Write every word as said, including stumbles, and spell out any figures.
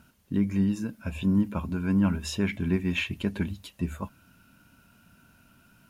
L'église a fini par devenir le siège de l'évêché catholique des Fortiers.